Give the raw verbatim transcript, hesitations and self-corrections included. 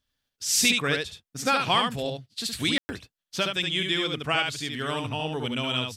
secret. It's not harmful. It's just weird. Something you do in the privacy of your own home or when no one else